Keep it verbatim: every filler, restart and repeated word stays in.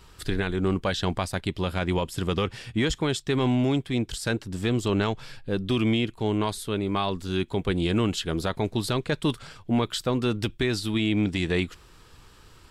O veterinário Nuno Paixão passa aqui pela Rádio Observador e hoje com este tema muito interessante, devemos ou não uh, dormir com o nosso animal de companhia. Nuno, chegamos à conclusão que é tudo uma questão de, de peso e medida. E